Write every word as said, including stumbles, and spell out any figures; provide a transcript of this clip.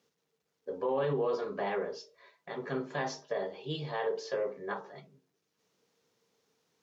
The boy was embarrassed and confessed that he had observed nothing.